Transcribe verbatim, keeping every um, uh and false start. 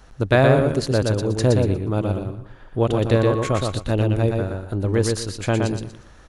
The bearer of this letter will tell you, madam, what I dare not trust to pen and paper, and the risks of transit,